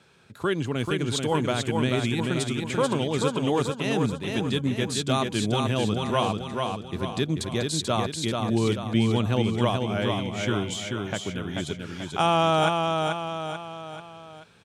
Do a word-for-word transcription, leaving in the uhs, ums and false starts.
cringe when I think of the storm back in May. The entrance to the terminal is at the north end. If it didn't get stopped in one hell of a drop, if it didn't get stopped, it would be one hell of a drop. I sure as heck would never use it. Uh...